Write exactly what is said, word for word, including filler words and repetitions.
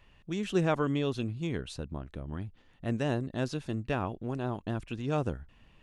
"We usually have our meals in here," said Montgomery, and then, as if in doubt, went out after the other.